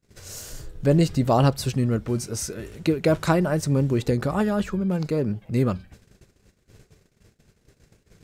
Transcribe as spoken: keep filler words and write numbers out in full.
wenn ich die Wahl habe zwischen den Red Bulls, es äh, gab keinen einzigen Moment, wo ich denke, ah ja, ich hole mir mal einen gelben. Nee, Mann.